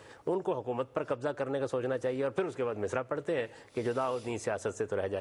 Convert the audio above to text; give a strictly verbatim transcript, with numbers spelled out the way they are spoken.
उनको हुकूमत पर कब्जा करने का सोचना चाहिए और फिर उसके बाद मिसरा पढ़ते हैं कि जुदा उतनी सियासत से तो रह जाए।